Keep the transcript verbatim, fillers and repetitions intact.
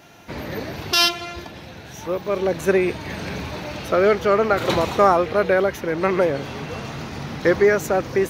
super luxury చదివండి చూడండి అక్కడ మొత్తం అల్ట్రా డీలక్స్ రెండు ఉన్నాయి ఏపీఎస్ఆర్టీసీ